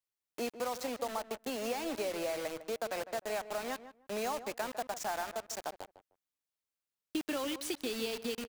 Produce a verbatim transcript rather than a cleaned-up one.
Οι προσυμπτωματικοί, οι έγκαιροι έλεγχοι τα τελευταία τρία χρόνια μειώθηκαν κατά σαράντα τοις εκατό. Η πρόληψη και η έγκαιρη